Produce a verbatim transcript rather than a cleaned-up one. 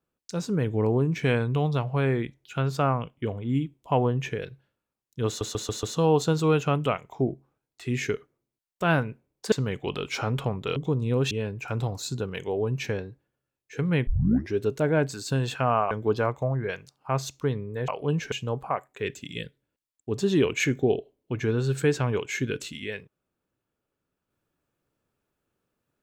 但是美国的温泉通常会穿上泳衣泡温泉，有时候甚至会穿短裤 T 恤，但这是美国的传统的。如果你有体验传统式的美国温泉，全美国我觉得大概只剩下国家公园 Hot Spring National 温泉 National Park 可以体验。我自己有去过，我觉得是非常有趣的体验。